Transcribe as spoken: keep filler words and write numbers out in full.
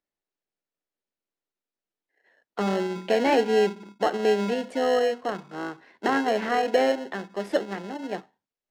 Ờ, cái này thì bọn mình đi chơi khoảng, ờ, ba ngày hai đêm, à, có sợ ngắn không nhỉ?